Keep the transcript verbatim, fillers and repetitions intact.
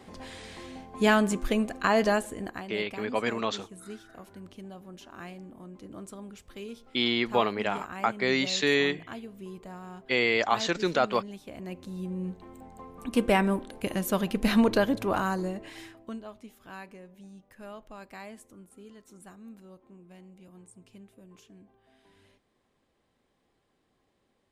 Ja, und sie bringt all das in eine que, que ganzheitliche Sicht auf den Kinderwunsch ein und in unserem Gespräch y bueno, mira, aquí dice eh, hacerte un tatuaje. Energien, Gebärmut- sorry, Gebärmutterrituale und auch die Frage, wie Körper, Geist und Seele zusammenwirken, wenn wir uns ein Kind wünschen.